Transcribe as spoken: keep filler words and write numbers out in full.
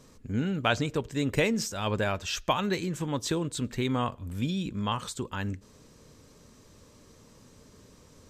Hm, weiß nicht, ob du den kennst, aber der hat spannende Informationen zum Thema, wie machst du ein